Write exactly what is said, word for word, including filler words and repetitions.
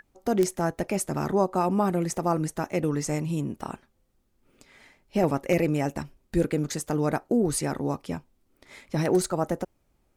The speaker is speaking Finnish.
todistaa, että kestävää ruokaa on mahdollista valmistaa edulliseen hintaan. He ovat eri mieltä pyrkimyksestä luoda uusia ruokia, ja he uskovat, että